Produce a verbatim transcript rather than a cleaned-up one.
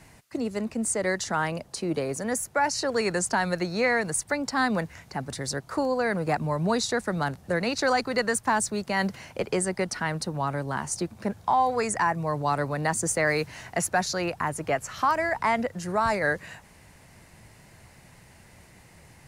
You can even consider trying two days, and especially this time of the year in the springtime when temperatures are cooler and we get more moisture from Mother Nature like we did this past weekend, it is a good time to water less. You can always add more water when necessary, especially as it gets hotter and drier.